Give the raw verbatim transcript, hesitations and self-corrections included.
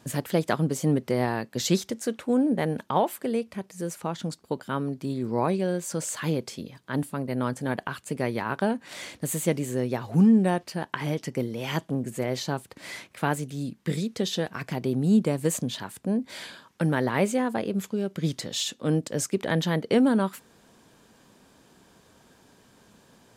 Es hat vielleicht auch ein bisschen mit der Geschichte zu tun, denn aufgelegt hat dieses Forschungsprogramm die Royal Society Anfang der neunzehnhundertachtziger Jahre. Das ist ja diese jahrhundertealte Gelehrtengesellschaft, quasi die britische Akademie der Wissenschaften. Und Malaysia war eben früher britisch. Und es gibt anscheinend immer noch